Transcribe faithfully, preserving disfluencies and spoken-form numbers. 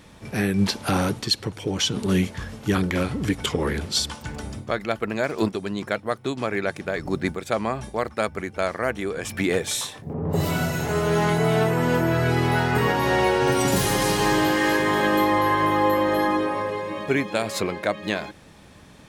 and uh, disproportionately younger Victorians. Baiklah pendengar, untuk menyingkat waktu, marilah kita ikuti bersama Warta Berita Radio S B S. Berita selengkapnya.